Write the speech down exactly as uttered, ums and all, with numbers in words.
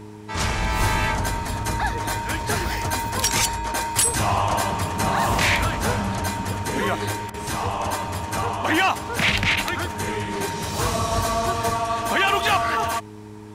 भैया भैया रुक जा।